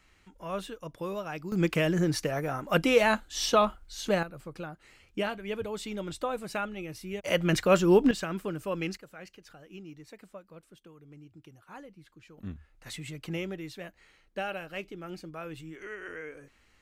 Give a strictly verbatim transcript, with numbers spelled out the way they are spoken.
også at prøve at række ud med kærlighedens stærke arm. Og det er så svært at forklare. Jeg, jeg vil dog sige, når man står i forsamlinger og siger, at man skal også åbne samfundet for, at mennesker faktisk kan træde ind i det, så kan folk godt forstå det. Men i den generelle diskussion, mm. der synes jeg, at knæme det er svært. Der er der rigtig mange, som bare vil sige, øh,